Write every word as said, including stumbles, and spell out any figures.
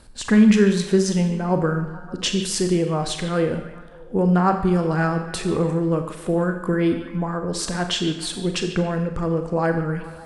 Strangers visiting Melbourne, the chief city of Australia, will not be allowed to overlook four great marble statues which adorn the public library.